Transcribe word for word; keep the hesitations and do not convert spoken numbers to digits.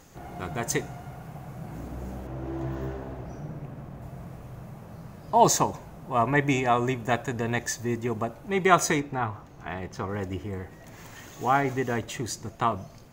Nah, that's it. Also, well, maybe I'll leave that to the next video, but maybe I'll say it now. Uh, it's already here. Why did I choose the tub?